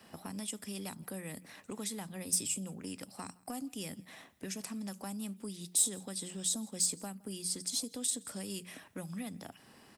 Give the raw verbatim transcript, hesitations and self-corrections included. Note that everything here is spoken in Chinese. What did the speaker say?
的话，那就可以两个人，如果是两个人一起去努力的话，观点，比如说他们的观念不一致，或者说生活习惯不一致，这些都是可以容忍的。